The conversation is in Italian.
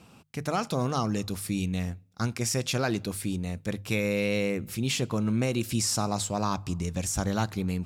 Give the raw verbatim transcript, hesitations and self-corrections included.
che tra l'altro non ha un lieto fine, anche se ce l'ha lieto fine, perché finisce con Mary fissa la sua lapide, versare lacrime in